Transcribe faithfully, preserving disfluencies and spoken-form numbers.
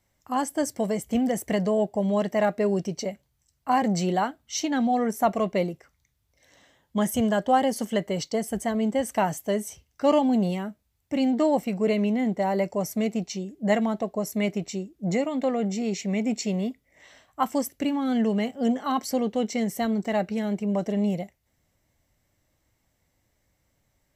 Astăzi povestim despre două comori terapeutice, argila și namolul sapropelic. Mă simt datoare sufletește să-ți amintesc astăzi că România, prin două figuri eminente ale cosmeticii, dermatocosmeticii, gerontologiei și medicinii, a fost prima în lume în absolut tot ce înseamnă terapia anti-îmbătrânire.